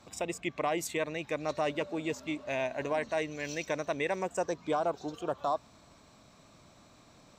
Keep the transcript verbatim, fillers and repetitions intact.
अक्सर इसकी price share नहीं करना था या कोई इसकी एडवर्टाइजमेंट नहीं करना था। मेरा मकसद एक प्यारा और खूबसूरत टॉप